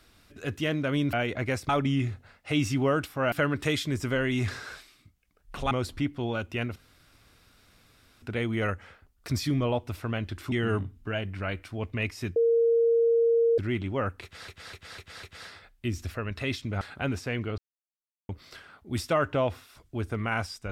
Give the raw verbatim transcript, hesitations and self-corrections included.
At the end, I mean, I, I guess cloudy, hazy word for uh, fermentation is a very... Most people at the end of the day, we are consume a lot of fermented food, mm. bread, right? What makes it really work is the fermentation. And the same goes. We start off with a mass that